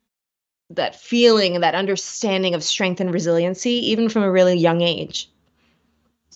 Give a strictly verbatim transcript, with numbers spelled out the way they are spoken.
that feeling, that understanding of strength and resiliency, even from a really young age.